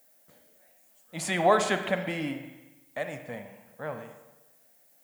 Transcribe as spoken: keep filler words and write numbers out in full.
You see, worship can be anything, really.